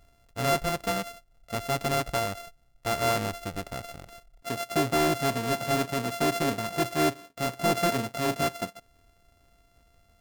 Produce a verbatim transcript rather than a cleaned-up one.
And on top of that, myself and my pals are almost to be passionate. It's too long to have a conversation about history, pop culture, and the context of